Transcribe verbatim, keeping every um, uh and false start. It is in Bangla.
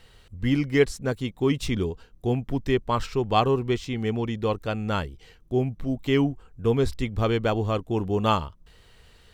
বিল গেটস নাকি কইছিল কম্পুতে পাঁচশো বারোর বেশি মেমরি দরকার নাই, কম্পু কেউ ডোমেস্টিক ভাবে ব্যবহার করব না